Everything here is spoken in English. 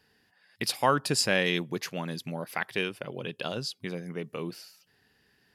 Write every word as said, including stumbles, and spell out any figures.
It's hard to say which one is more effective at what it does, because I think they both